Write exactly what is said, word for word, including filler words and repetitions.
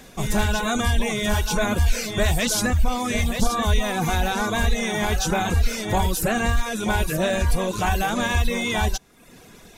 محترم علی اکبر بهشت پایین پای حرم علی اکبر، فاصله از مدح تو قلم علی اکبر.